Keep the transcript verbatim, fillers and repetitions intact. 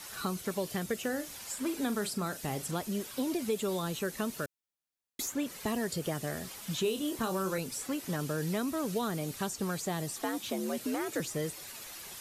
Comfortable temperature? Sleep Number smart beds let you individualize your comfort. Sleep better together. J D Power ranks Sleep Number number one in customer satisfaction with mattresses